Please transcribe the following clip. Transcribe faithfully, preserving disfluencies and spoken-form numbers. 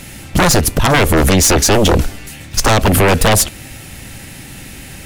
plus its powerful V six engine. Stopping for a test